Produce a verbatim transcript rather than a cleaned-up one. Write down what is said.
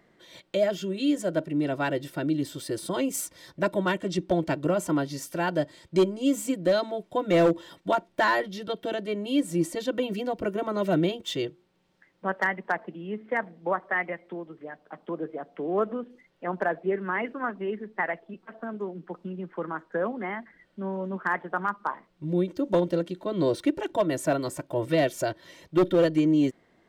É a juíza da primeira vara de família e sucessões da comarca de Ponta Grossa, magistrada Denise Damo Comel. Boa tarde, doutora Denise. Seja bem-vinda ao programa novamente. Boa tarde, Patrícia. Boa tarde a todos e a, a todas e a todos. É um prazer, mais uma vez, estar aqui passando um pouquinho de informação, né, no, no Rádio da Amapá. Muito bom tê-la aqui conosco. E para começar a nossa conversa, doutora Denise,